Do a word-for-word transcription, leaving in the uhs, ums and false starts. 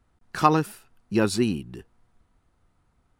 Caliph Yazid.